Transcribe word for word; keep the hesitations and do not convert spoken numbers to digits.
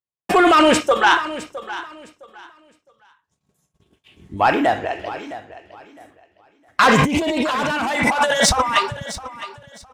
কোন মানুষ তোমরা বাড়ি না আজ দিকে দিকে আজান হয় ফজরের সময়